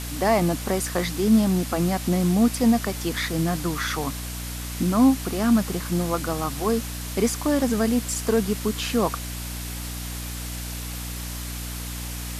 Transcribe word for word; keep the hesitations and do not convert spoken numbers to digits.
да и над происхождением непонятной мути, накатившей на душу. Но прямо тряхнула головой, рискуя развалить строгий пучок,